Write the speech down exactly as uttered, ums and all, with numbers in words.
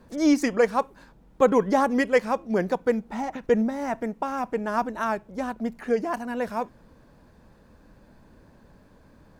ยี่สิบเลยครับประดุจญาติมิตรเลยครับเหมือนกับเป็นแพะเป็นแม่เป็นป้าเป็นน้าเป็นอาญาติมิตรเครือญาติทั้งนั้นเลยครับ